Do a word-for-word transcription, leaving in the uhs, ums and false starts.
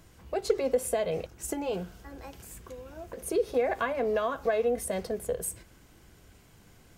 What should be the setting? Sanine. I'm at school. See here, I am not writing sentences.